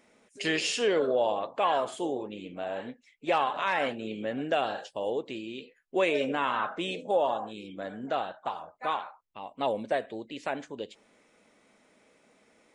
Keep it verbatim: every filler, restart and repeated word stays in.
只是我告诉你们，要爱你们的仇敌，为那逼迫你们的祷告。好，那我们再读第三处的